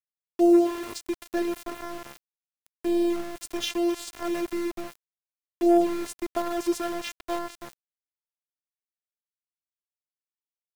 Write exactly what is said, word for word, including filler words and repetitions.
Uno ist die Quelle Uno ist der Schoß aller Dinge. Uno ist die Basis aller Sprache.